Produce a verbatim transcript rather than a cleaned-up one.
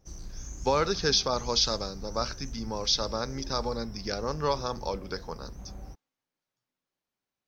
وارد کشورها شوند و وقتی بیمار شوند می توانند دیگران را هم آلوده کنند.